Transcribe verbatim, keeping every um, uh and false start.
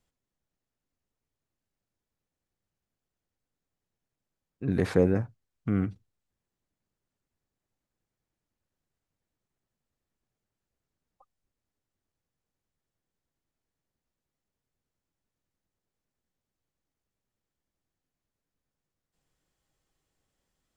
الإفادة. مم.